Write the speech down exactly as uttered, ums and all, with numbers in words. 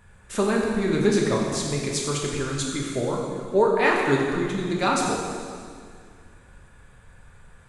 Philanthropy of the Visigoths make its first appearance before or after the preaching of the Gospel.